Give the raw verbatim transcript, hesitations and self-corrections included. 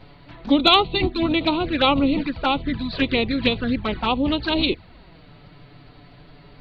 गुरदास सिंह तोड़ ने कहा कि राम रहीम के साथ भी दूसरे कैदियों जैसा ही बर्ताव होना चाहिए।